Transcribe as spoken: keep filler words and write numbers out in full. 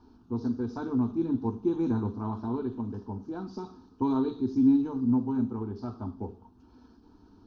Los empresarios no tienen por qué ver a los trabajadores con desconfianza, toda vez que sin ellos no pueden progresar tampoco.